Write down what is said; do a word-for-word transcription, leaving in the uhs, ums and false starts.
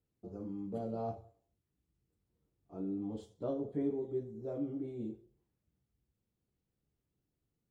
ذنب له المستغفر بالذنب